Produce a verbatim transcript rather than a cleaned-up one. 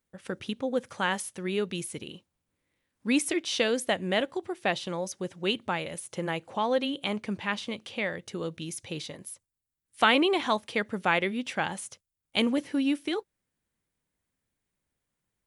for people with class three obesity. Research shows that medical professionals with weight bias deny quality and compassionate care to obese patients. Finding a healthcare provider you trust and with who you feel